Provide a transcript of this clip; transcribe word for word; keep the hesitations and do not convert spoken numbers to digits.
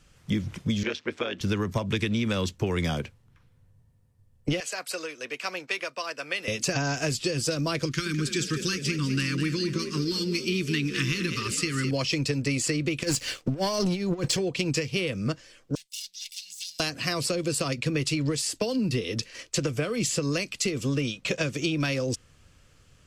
You've, you just referred to the Republican emails pouring out. Yes, absolutely. Becoming bigger by the minute. Uh, as as uh, Michael Cohen was just reflecting on there, we've all got a long evening ahead of us here in Washington, D C, because while you were talking to him, that House Oversight Committee responded to the very selective leak of emails